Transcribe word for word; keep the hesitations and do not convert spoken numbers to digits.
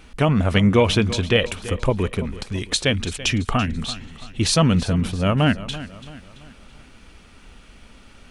Gunn having got into debt with the publican to the extent of two pounds, he summoned him for the amount.